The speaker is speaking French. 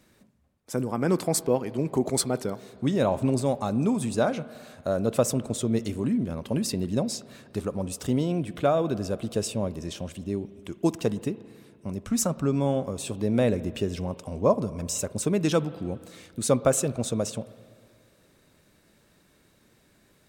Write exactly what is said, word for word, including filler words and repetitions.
Ça nous ramène au transport et donc aux consommateurs. Oui, alors venons-en à nos usages. Euh, notre façon de consommer évolue, bien entendu, c'est une évidence. Développement du streaming, du cloud, des applications avec des échanges vidéo de haute qualité. On n'est plus simplement euh, sur des mails avec des pièces jointes en Word, même si ça consommait déjà beaucoup. Hein. Nous sommes passés à une consommation